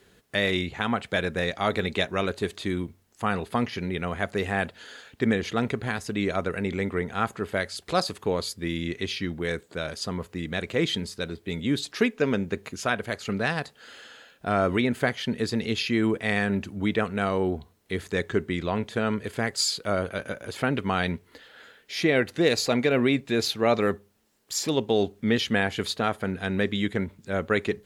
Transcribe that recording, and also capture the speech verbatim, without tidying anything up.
A, how much better they are going to get relative to final function. You know, have they had diminished lung capacity? Are there any lingering after effects? Plus, of course, the issue with uh, some of the medications that is being used to treat them and the side effects from that. Uh, reinfection is an issue, and we don't know if there could be long-term effects. Uh, a, a friend of mine shared this. I'm going to read this rather syllable mishmash of stuff, and, and maybe you can uh, break it